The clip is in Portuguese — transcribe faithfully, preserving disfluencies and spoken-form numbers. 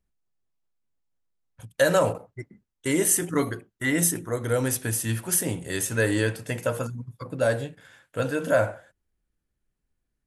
É, não. Esse, prog esse programa específico, sim. Esse daí tu tem que estar fazendo faculdade para tu entrar.